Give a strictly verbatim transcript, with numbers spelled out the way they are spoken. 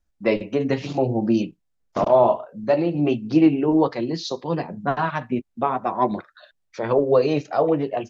ده الجيل ده فيه موهوبين. اه ده نجم الجيل اللي هو كان لسه طالع بعد بعد عمرو. فهو ايه في اول